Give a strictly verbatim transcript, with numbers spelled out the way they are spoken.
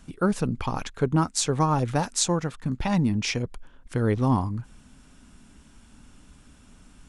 The earthen pot could not survive that sort of companionship very long.